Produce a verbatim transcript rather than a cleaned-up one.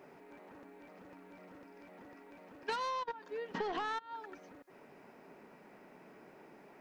No, my beautiful house!